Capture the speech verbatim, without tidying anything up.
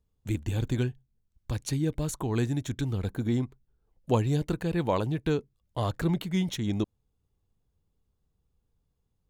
വിദ്യാർത്ഥികൾ പച്ചയ്യപ്പാസ് കോളേജിന് ചുറ്റും നടക്കുകയും വഴിയാത്രക്കാരെ വളഞ്ഞിട്ട് ആക്രമിക്കുകയും ചെയ്യുന്നു.